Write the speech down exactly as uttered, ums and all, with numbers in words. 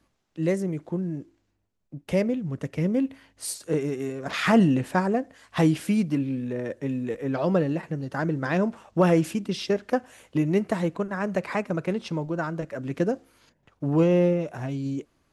لازم يكون كامل متكامل، س- آه، آه، حل فعلا هيفيد ال- ال- العملاء اللي احنا بنتعامل معاهم، وهيفيد الشركة، لان انت هيكون عندك حاجة ما كانتش موجودة عندك قبل كده، وهي